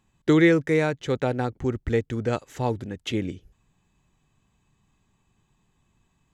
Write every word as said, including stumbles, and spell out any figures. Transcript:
ꯇꯨꯔꯦꯜ ꯀꯌꯥ ꯆꯣꯇꯥ ꯅꯥꯒꯄꯨꯔ ꯄ꯭ꯂꯦꯇꯨꯗ ꯐꯥꯎꯗꯨꯅ ꯆꯦꯜꯂꯤ꯫